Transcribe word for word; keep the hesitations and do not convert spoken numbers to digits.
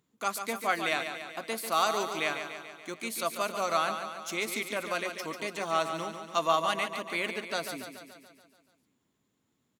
ਕੱਸ ਕੇ ਫੜ ਲਿਆ ਅਤੇ ਸਾਹ ਰੋਕ ਲਿਆ ਕਿਉਂਕਿ ਸਫ਼ਰ ਦੌਰਾਨ ਛੇ ਸੀਟਰ ਵਾਲੇ ਛੋਟੇ ਜਹਾਜ਼ ਨੂੰ ਹਵਾਵਾਂ ਨੇ ਥਪੇੜ ਦਿੱਤਾ ਸੀ।